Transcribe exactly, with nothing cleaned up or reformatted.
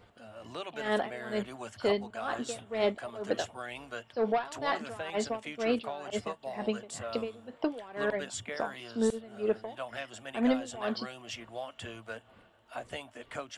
a little bit and of familiarity with a couple guys coming through spring, but so while it's one of the things in the future of college football that's uh, with the water a little bit scary is uh, you don't have as many guys in that room as you'd want to, but I think that Coach